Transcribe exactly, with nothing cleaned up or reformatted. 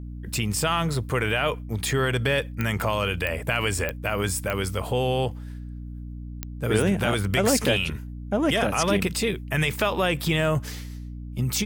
thirteen songs. We'll put it out. We'll tour it a bit and then call it a day. That was it. That was that was the whole. That was really? that was the big I like scheme. That. I like yeah, that. Yeah, I like it too. And they felt like, you know, in two.